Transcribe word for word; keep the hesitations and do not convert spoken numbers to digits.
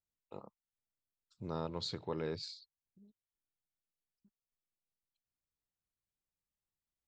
Ah, nada, no sé cuál es.